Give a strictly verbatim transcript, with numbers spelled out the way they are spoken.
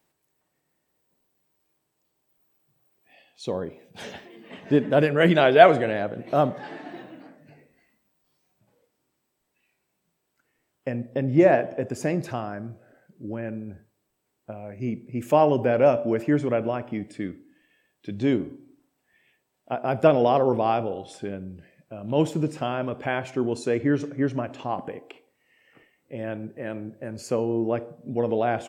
Sorry. didn't, I didn't recognize that was going to happen. Um, and, and yet, at the same time, when uh, he, he followed that up with, here's what I'd like you to, to do. I, I've done a lot of revivals, and uh, most of the time a pastor will say, here's, here's my topic. And, and, and so, like one of the last